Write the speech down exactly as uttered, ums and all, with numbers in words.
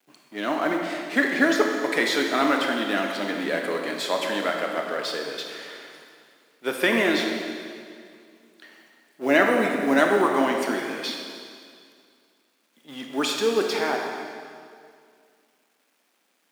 You know, I mean, here, here's the, okay, so I'm going to turn you down because I'm getting the echo again, so I'll turn you back up after I say this. The thing is, whenever, we, whenever we're going through this, you, we're still attached.